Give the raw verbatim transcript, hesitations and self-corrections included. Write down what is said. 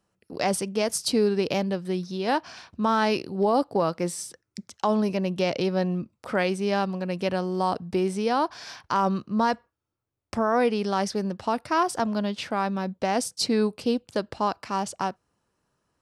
as it gets to the end of the year, my work work is only going to get even crazier. I'm going to get a lot busier. Um, my priority lies within the podcast. I'm going to try my best to keep the podcast up